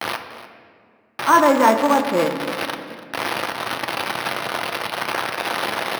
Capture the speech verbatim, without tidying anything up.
아, 나 이제 알 것 같아.